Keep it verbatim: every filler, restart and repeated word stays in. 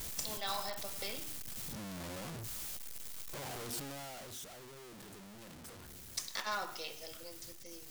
una hoja de papel. No, ojo, es, una, es algo de entretenimiento. Ah, ok, es algo de entretenimiento.